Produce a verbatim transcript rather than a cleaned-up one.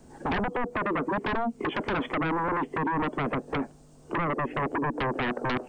Legutóbb pedig az ipari és a kereskedelmi minisztériumot vezette. Kérdéssel Tibit Márk.